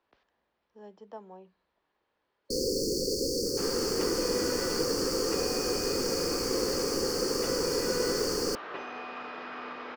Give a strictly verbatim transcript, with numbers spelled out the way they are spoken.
зайди домой